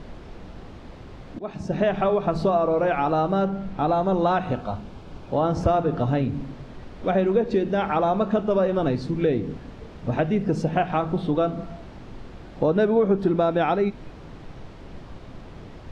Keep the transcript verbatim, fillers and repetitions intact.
wax saxiixa waxa soo arooray calaamad calaamad laaxiqa oo aan saabiq ahayn waxay uga jeednaa calaamad ka daba imanayso leeyahay wa xadiidka saxiixa ku sugan oo nabigu wuxuu tilmaamay calay